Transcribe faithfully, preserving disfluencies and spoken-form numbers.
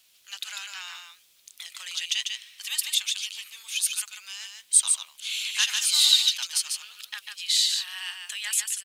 naturalna kolej rzeczy. Natomiast te książki jednak mimo wszystko robimy solo. A widzisz, czytamy solo. A widzisz, to ja sobie